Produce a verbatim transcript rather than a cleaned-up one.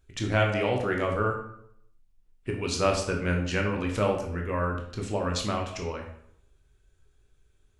to have the altering of her. It was thus that men generally felt in regard to Florence Mountjoy.